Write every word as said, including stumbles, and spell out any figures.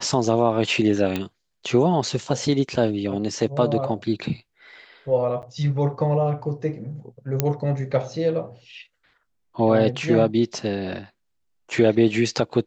sans avoir utilisé rien. Tu vois, on se facilite la vie, on n'essaie pas de Voilà, compliquer. voilà, petit volcan là à côté, le volcan du quartier là, on Ouais, est tu bien. habites, euh, tu habites juste à côté